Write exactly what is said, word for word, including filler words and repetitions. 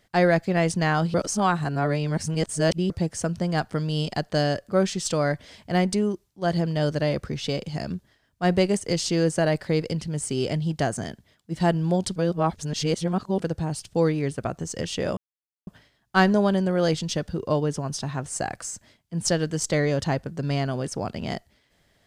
I recognize now he wrote to pick something up for me at the grocery store, and I do let him know that I appreciate him. My biggest issue is that I crave intimacy and he doesn't. We've had multiple conversations for the past four years about this issue. I'm the one in the relationship who always wants to have sex, instead of the stereotype of the man always wanting it.